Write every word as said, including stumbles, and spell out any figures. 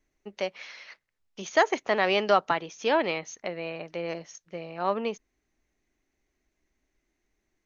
Quizás están habiendo apariciones eh, de, de, de ovnis.